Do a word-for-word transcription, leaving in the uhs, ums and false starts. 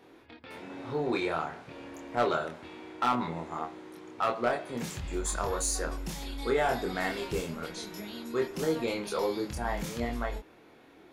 who we are. Hello, I'm Moha. I'd like to introduce ourselves. We are the Mami Gamers. We play games all the time, me and my